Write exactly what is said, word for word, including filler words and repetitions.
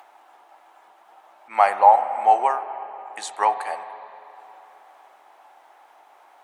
My lawn mower is broken.